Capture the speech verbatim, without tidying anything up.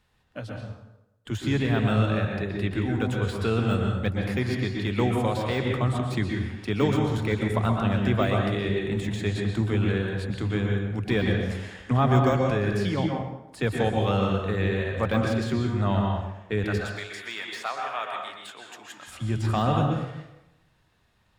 Altså, du siger det her med, at D B U, der tog afsted med, med den kritiske dialog for at skabe konstruktiv dialog, som kunne skabe nogle forandringer, det var ikke en succes, som du vil, som du vil vurdere det. Nu har vi jo godt uh, ti år til at forberede, uh, hvordan det skal se ud, når uh, der skal spilles V M i Saudi-Arabien i to tusind fireogtredive.